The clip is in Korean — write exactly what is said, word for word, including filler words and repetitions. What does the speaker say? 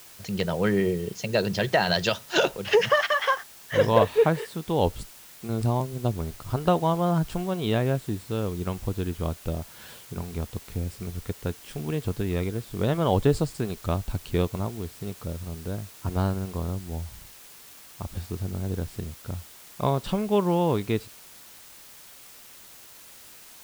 같은 게 나올 생각은 절대 안 하죠. 이거 할 수도 없는 상황이다 보니까 한다고 하면 충분히 이야기할 수 있어요. 이런 퍼즐이 좋았다, 이런 게 어떻게 했으면 좋겠다, 충분히 저도 이야기를 했어요. 왜냐면 어제 썼으니까 다 기억은 하고 있으니까요. 그런데 안 하는 거는 뭐 앞에서도 설명해 드렸으니까. 어 참고로 이게